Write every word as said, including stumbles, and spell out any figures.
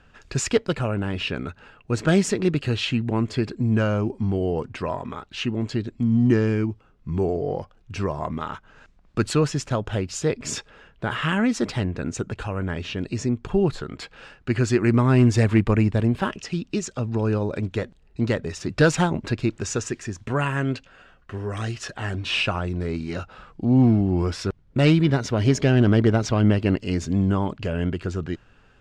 to skip the coronation was basically because she wanted no more drama. She wanted no more drama. But sources tell Page Six that Harry's attendance at the coronation is important because it reminds everybody that in fact he is a royal, and get and get this, it does help to keep the Sussex's brand bright and shiny. Ooh, so maybe that's why he's going, and maybe that's why Meghan is not going, because of the